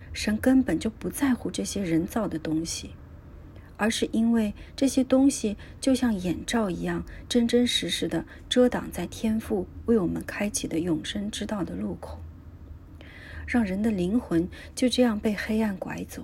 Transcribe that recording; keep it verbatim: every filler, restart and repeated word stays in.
神根本就不在乎这些人造的东西，而是因为这些东西就像眼罩一样，真真实实的遮挡在天父为我们开启的永生之道的路口，让人的灵魂就这样被黑暗拐走。